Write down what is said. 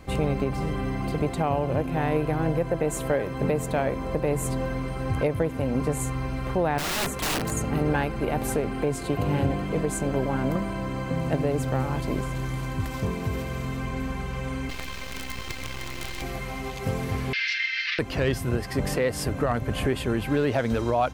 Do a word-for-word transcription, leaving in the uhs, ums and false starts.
Opportunity to, to be told, okay, go and get the best fruit, the best oak, the best everything. Just pull out the stops and make the absolute best you can of every single one of these varieties. The keys to the success of growing Patricia is really having the right